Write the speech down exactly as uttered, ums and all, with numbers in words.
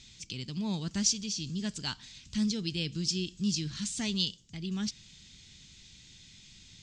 ですけれども、私自身にがつが誕生日で無事にじゅうはっさいになりました。